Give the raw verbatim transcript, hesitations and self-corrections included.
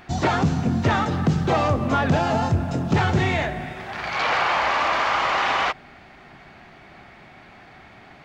Jump, jump for my love, jump in.